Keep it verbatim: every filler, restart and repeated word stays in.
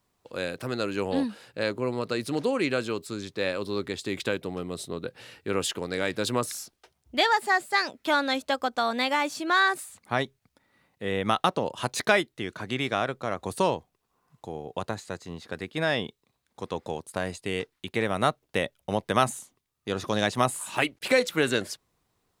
えー、ためになる情報、うんえー、これもまたいつも通りラジオを通じてお届けしていきたいと思いますのでよろしくお願いいたします。ではさっさん今日の一言お願いします。はい、えーまあ、あとはちかいっていう限りがあるからこそこう私たちにしかできないことをこうお伝えしていければなって思ってます。よろしくお願いします。はい、ピカイチプレゼンツ